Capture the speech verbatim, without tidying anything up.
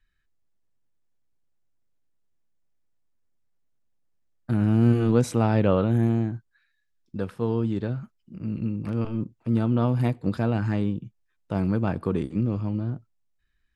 À, Westlife đồ đó ha. The Fool gì đó. Ừ, ừ, cái, cái nhóm đó hát cũng khá là hay, toàn mấy bài cổ điển rồi không đó.